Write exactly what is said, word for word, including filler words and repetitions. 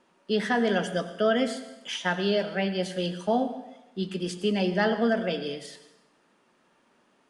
hija de los doctores Xavier Reyes Feijóo y Cristina Hidalgo de Reyes.